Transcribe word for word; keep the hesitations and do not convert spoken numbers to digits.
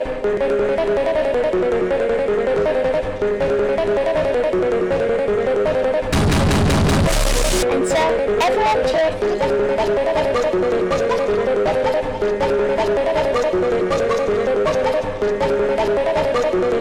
And so everyone cheered for the